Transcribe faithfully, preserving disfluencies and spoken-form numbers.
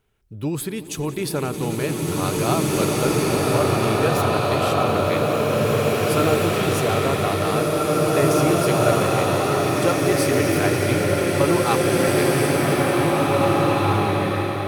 دوسری چھوٹی صنعتوں میں دھاگا، برتن اور دیگر صنعتیں شامل ہیں۔ صنعتوں کی زیادہ تعداد تحصیل سیکٹر میں ہے، جبکہ سیمنٹ فیکٹری بنو آخر میں ہے۔